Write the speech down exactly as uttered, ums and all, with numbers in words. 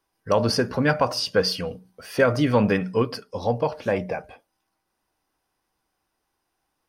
Lors de cette première participation, Ferdy van den Haut remporte la étape.